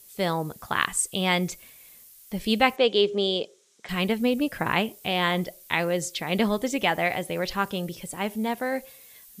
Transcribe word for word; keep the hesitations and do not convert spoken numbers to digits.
film class. And the feedback they gave me kind of made me cry. And I was trying to hold it together as they were talking because I've never